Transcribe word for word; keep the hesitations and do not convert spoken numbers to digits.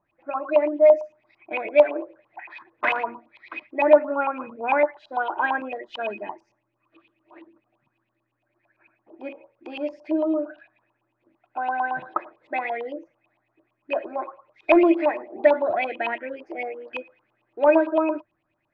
program this, and it really, um, none of them work, so I'm going to show you guys. Th these two, uh, batteries, get one, any kind, double A batteries, and get one of them